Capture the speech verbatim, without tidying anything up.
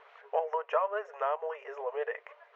although Java is nominally Islamitic,